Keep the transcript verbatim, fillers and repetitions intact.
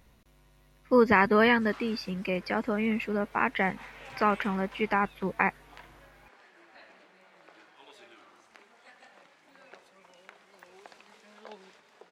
复杂多样的地形给交通运输的发展造成了巨大阻碍。